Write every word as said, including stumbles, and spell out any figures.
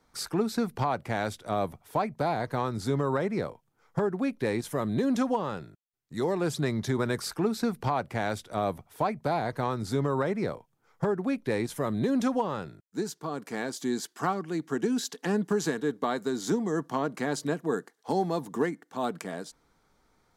Exclusive podcast of Fight Back on Zoomer Radio. Heard weekdays from noon to one. You're listening to an exclusive podcast of Fight Back on Zoomer Radio. Heard weekdays from noon to one. This podcast is proudly produced and presented by the Zoomer Podcast Network, home of great podcasts.